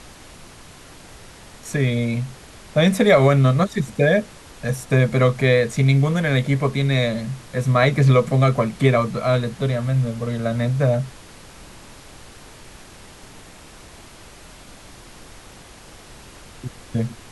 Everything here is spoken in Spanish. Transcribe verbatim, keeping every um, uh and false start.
Sí. También sería bueno, no sé si usted, este, pero que si ninguno en el equipo tiene Smite, que se lo ponga cualquiera auto- aleatoriamente, porque la neta. Sí.